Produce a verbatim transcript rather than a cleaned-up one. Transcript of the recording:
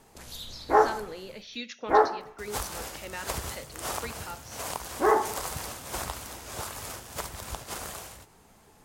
Suddenly, a huge quantity of green smoke came out of the pit in three puffs.